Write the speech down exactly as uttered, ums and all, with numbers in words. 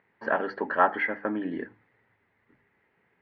aristokratischer Familie.